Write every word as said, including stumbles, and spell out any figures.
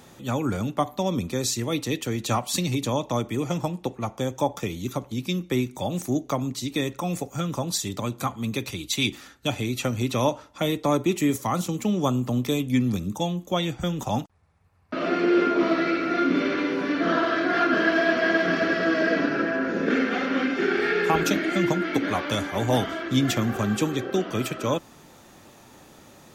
有兩百多名嘅示威者聚集，升起咗代表香港獨立嘅國旗，以及已經被港府禁止嘅光復香港時代革命嘅旗幟，一起唱起咗係代表住反送中運動嘅願榮光歸香港。喊出香港獨立嘅口號，現場群眾亦都舉出咗